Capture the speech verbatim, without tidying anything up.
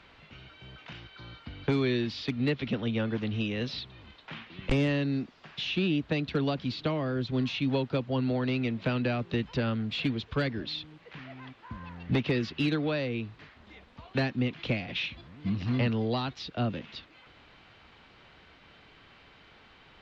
who is significantly younger than he is. And she thanked her lucky stars when she woke up one morning and found out that um, she was preggers. Because either way, that meant cash. Mm-hmm. And lots of it.